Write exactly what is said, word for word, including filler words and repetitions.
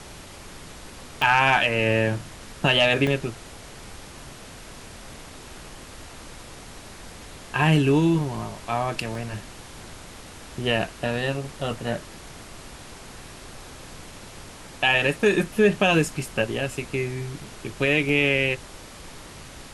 Ah, eh... No, ya, a ver, dime tú. Ah, el humo. Ah, qué buena. Ya, a ver, otra. A ver, este, este es para despistar, ¿ya? Así que, que puede que